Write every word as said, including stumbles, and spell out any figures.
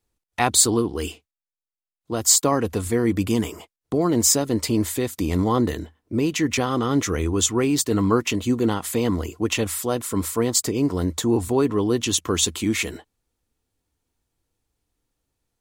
Absolutely. Let's start at the very beginning. Born in seventeen fifty in London, Major John André was raised in a merchant Huguenot family which had fled from France to England to avoid religious persecution.